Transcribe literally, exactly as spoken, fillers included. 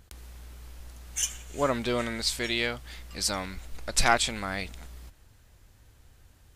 what I'm doing in this video is um attaching my